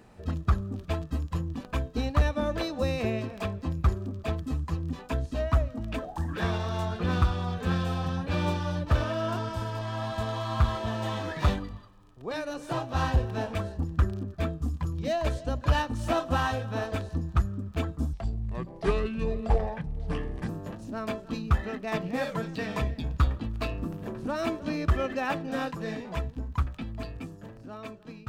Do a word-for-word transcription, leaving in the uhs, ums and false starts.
in everywhere. Say, no, no, no, no, no. We're the survivors. Yes, the black survivors. I tell you what. Some people got everything. Some people got nothing. Some people